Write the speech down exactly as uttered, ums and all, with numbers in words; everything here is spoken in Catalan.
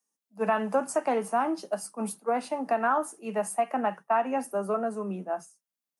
Durant tots aquells anys es construeixen canals i dessequen hectàrees de zones humides.